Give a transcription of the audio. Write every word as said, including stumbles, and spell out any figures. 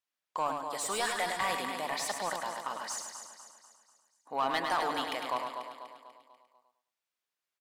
Kon ja sujahdan äidin perässä portaat alas. Huomenta, unikeko.